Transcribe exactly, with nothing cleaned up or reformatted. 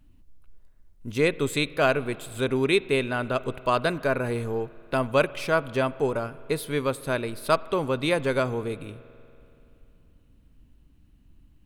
ਜੇ ਤੁਸੀਂ ਘਰ ਵਿੱਚ ਜ਼ਰੂਰੀ ਤੇਲਾਂ ਦਾ ਉਤਪਾਦਨ ਕਰ ਰਹੇ ਹੋ, ਤਾਂ ਵਰਕਸ਼ਾਪ ਜਾਂ ਭੋਰਾ ਇਸ ਵਿਵਸਥਾ ਲਈ ਸਭ ਤੋਂ ਵਧੀਆ ਜਗ੍ਹਾ ਹੋਵੇਗੀ।